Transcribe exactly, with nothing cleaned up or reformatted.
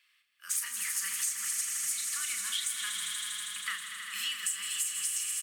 самих зависимостей на территории нашей страны. Итак, виды зависимости